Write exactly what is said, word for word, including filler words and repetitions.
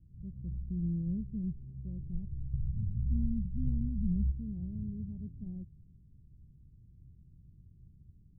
for sixteen years and broke up. And he owned the house, you know, and we had a child.